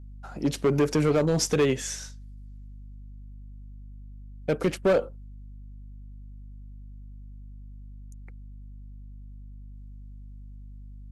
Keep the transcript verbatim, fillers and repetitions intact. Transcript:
E, tipo, eu devo ter jogado uns três. É porque, tipo...